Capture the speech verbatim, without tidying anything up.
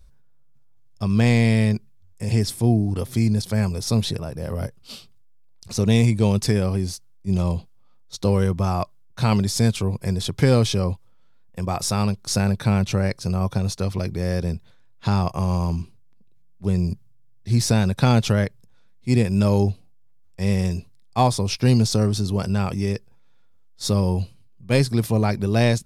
a man and his food or feeding his family or some shit like that, right? So then he go and tell his, you know, story about Comedy Central and the Chappelle Show and about signing signing contracts and all kind of stuff like that, and how um when he signed the contract, he didn't know, and also streaming services wasn't out yet. So basically for like the last